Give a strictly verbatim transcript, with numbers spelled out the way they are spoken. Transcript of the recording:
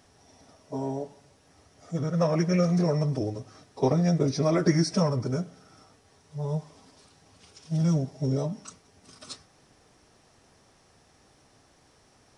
ഇതൊരു നാല് കിലോ എങ്കിലും ഉണ്ടെന്ന് തോന്നുന്നു. കുറെ ഞാൻ കഴിച്ചു. നല്ല ടേസ്റ്റ് ആണ് ഇതിന്. ഇങ്ങനെ ഊയാം.